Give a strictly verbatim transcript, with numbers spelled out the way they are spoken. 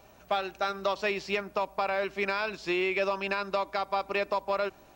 Faltando seiscientos para el final. Sigue dominando Capa Prieto por el